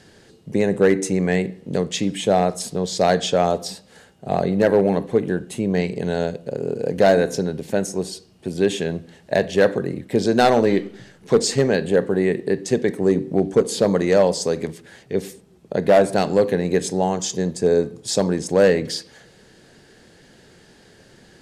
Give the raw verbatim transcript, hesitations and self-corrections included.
being a great teammate, no cheap shots, no side shots. Uh, you never want to put your teammate in a, a, a guy that's in a defenseless position at jeopardy, because it not only puts him at jeopardy, it, it typically will put somebody else. Like if if a guy's not looking and he gets launched into somebody's legs,